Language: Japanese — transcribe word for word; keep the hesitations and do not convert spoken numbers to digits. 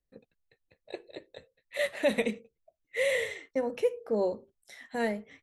はい。でも結構、はい。